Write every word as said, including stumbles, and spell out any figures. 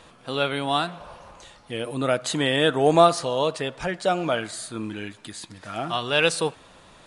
Hello everyone. 예, 오늘 아침에 로마서 제팔 장 말씀을 읽겠습니다. Uh, let us open